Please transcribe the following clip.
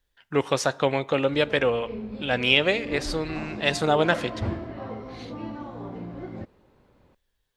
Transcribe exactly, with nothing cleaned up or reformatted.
lujosas como en Colombia, pero la nieve es un, es una buena fecha.